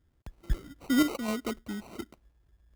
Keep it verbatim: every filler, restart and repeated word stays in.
Смешной подписчик.